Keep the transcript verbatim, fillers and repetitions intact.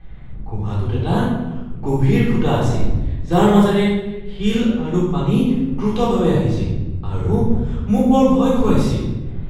গুহাটোত এটা গভীৰ ফুটা আছিল, যাৰ মাজেৰে শিল আৰু পানী দ্ৰুতভাৱে আহিছিল আৰু মোক বৰ ভয় খুৱাইছিল।